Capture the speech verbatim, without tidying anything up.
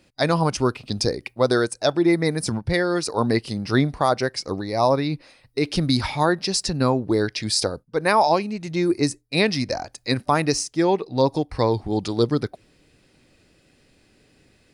I know how much work it can take. Whether it's everyday maintenance and repairs or making dream projects a reality, it can be hard just to know where to start. But now all you need to do is Angie that and find a skilled local pro who will deliver the